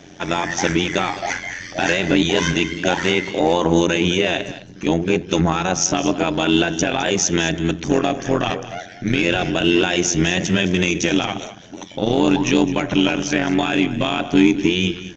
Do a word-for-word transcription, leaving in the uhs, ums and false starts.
अब आप सभी का, अरे भैया दिक्कत एक और हो रही है, क्योंकि तुम्हारा सबका बल्ला चला इस मैच में थोड़ा थोड़ा, मेरा बल्ला इस मैच में भी नहीं चला। और जो बटलर से हमारी बात हुई थी